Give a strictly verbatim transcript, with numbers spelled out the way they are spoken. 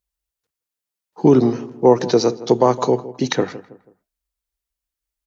Hulme worked as a tobacco picker.